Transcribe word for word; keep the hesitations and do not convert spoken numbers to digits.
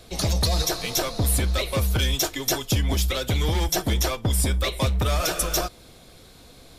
Vem com a buceta pra frente que eu vou te mostrar de novo. Vem com a buceta pra trás.